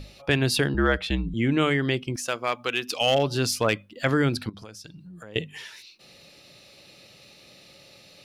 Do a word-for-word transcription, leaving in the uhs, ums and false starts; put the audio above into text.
in a certain direction. You know you're making stuff up, but it's all just like everyone's complicit, right?